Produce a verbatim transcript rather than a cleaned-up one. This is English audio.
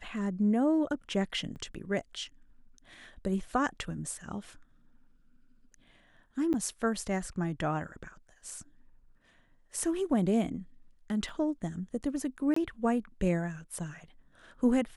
had no objection to be rich, but he thought to himself, "I must first ask my daughter about this." So he went in and told them that there was a great white bear outside who had